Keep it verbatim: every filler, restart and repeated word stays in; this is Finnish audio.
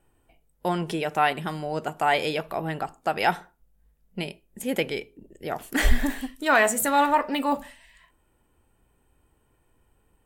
onkin jotain ihan muuta tai ei ole kauhean kattavia. Niin siitäkin, joo. Joo, ja siis se voi olla var- niinku...